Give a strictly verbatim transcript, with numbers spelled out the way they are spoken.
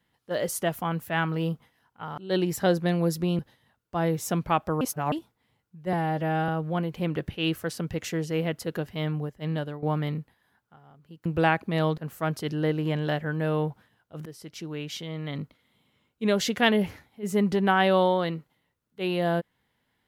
the Estefan family. Uh, Lily's husband was being by some paparazzi that uh, wanted him to pay for some pictures they had took of him with another woman. Um, he blackmailed, confronted Lily and let her know of the situation. And, you know, she kind of is in denial, and they uh,